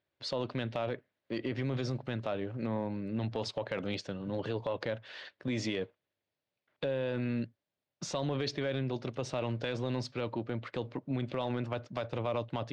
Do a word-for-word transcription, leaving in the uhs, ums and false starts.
pessoal a comentar. Eu vi uma vez um comentário num, num post qualquer do Insta, num reel qualquer, que dizia: um, se alguma vez tiverem de ultrapassar um Tesla, não se preocupem, porque ele muito provavelmente vai, vai travar automaticamente